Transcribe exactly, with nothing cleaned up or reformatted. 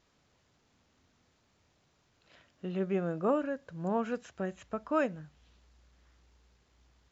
любимый город может спать спокойно